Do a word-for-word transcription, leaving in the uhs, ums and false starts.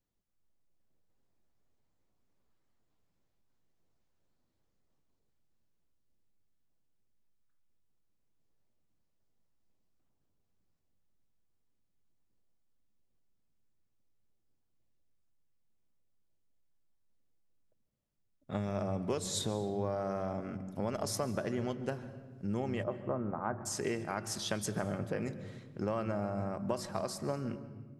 آه بص، هو هو انا اصلا بقالي مده نومي اصلا عكس ايه، عكس الشمس تماما، فاهمني؟ اللي هو انا بصحى اصلا